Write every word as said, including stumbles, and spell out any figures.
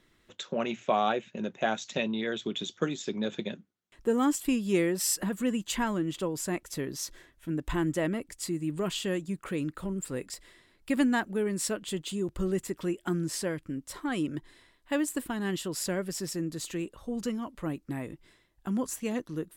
twenty-five in the past ten years, which is pretty significant. The last few years have really challenged all sectors, from the pandemic to the Russia-Ukraine conflict. Given that we're in such a geopolitically uncertain time, how is the financial services industry holding up right now? And what's the outlook